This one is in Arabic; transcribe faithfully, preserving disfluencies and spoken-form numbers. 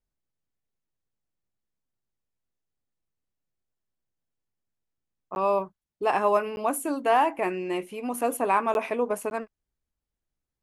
اه لا، هو الممثل ده كان في مسلسل عمله حلو، بس انا